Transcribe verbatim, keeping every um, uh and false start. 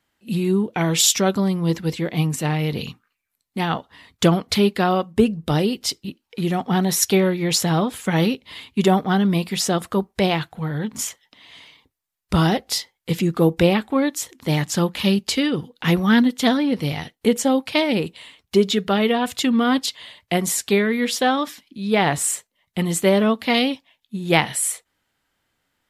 you are struggling with with your anxiety. Now, don't take a big bite. You don't want to scare yourself, right? You don't want to make yourself go backwards. But if you go backwards, that's okay too. I want to tell you that. It's okay. Did you bite off too much and scare yourself? Yes. And is that okay? Yes.